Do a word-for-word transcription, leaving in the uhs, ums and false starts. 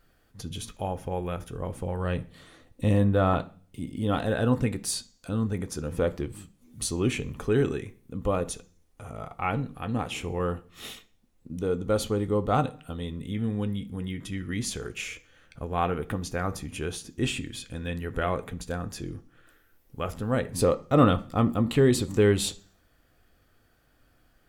to just all fall left or all fall right. And uh, you know, I, I don't think it's I don't think it's an effective solution, clearly, but uh, I'm I'm not sure the the best way to go about it. I mean, even when you when you do research, a lot of it comes down to just issues, and then your ballot comes down to left and right. So I don't know. I'm I'm curious if there's